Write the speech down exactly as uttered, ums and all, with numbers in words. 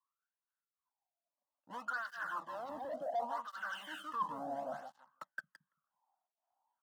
Les gaz de Bond entrent dans la liste rouge.